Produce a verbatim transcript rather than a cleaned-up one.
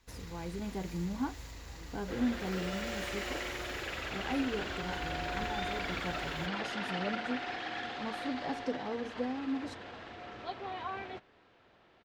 وعايزين يترجموها، فبقوم مكلميني يشوفوا اي وقت بقى. يعني انا زي الدكاتره انا عشان سلامتي المفروض افتر اورز ده مفيش